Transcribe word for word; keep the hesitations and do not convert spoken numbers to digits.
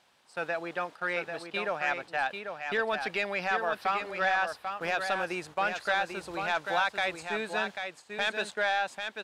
so that we don't create so mosquito, don't habitat. mosquito habitat. Here once again we have Here our fountain grass, we have, our fountain we have grass. some of these bunch grasses, we have, we have black-eyed Susan, Black Susan, pampas grass, pampas